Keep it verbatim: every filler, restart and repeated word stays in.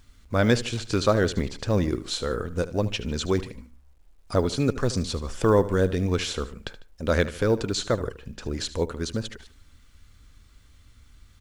My mistress desires me to tell you, sir, that luncheon is waiting. I was in the presence of a thoroughbred English servant, and I had failed to discover it until he spoke of his mistress.